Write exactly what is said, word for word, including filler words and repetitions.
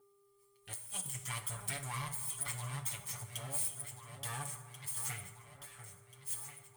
Le fils du plateau Benoît, alimente le cours d'eau, d'eau,